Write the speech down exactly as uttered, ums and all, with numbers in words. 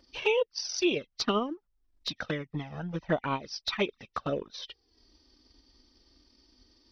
Can't see it, Tom, declared Nan with her eyes tightly closed.